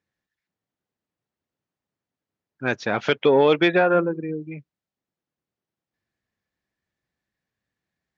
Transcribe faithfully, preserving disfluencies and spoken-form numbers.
अच्छा, फिर तो और भी ज्यादा लग रही होगी।